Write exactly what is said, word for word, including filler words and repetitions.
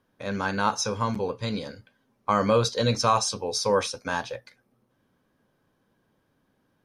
in my not-so-humble opinion, are a most inexhaustible source of magic.